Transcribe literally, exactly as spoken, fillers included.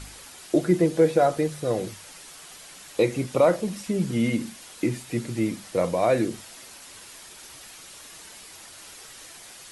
O que tem que prestar atenção é que para conseguir esse tipo de trabalho,